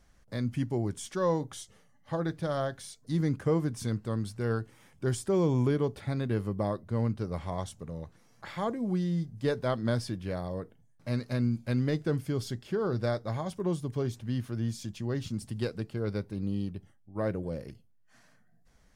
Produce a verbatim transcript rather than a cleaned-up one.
And people with strokes, heart attacks, even COVID symptoms, they're they're still a little tentative about going to the hospital. How do we get that message out and, and, and make them feel secure that the hospital is the place to be for these situations to get the care that they need right away?